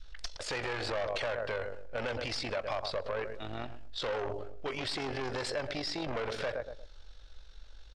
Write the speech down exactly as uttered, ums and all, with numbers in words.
say there's a character, an N P C that pops up, right? Mm-hmm. So what you see through this N P C might affect